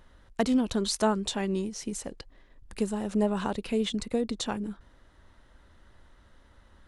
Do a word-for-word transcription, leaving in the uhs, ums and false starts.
"I do not understand Chinese," he said, "because I have never had occasion to go to China."